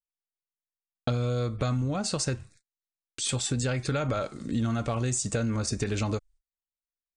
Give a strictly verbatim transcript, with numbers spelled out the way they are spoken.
Euh, bah moi sur cette sur ce direct là, bah il en a parlé, Citan, moi c'était Legend of